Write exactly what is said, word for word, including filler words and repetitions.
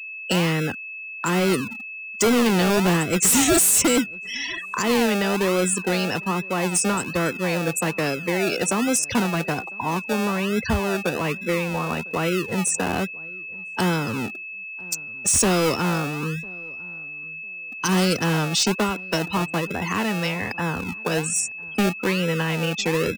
and I didn't even know that existed. I didn't even know there was green Apothelize. It's not dark green, but it's like a very, it's almost kind of like a aquamarine color, but like very more like light and stuff. Um, so, um, I, um, she thought the Apothelize that I had in there, um, was cube green, and I made sure to